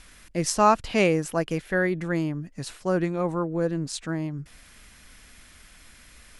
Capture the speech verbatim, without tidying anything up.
A soft haze like a fairy dream is floating over wood and stream.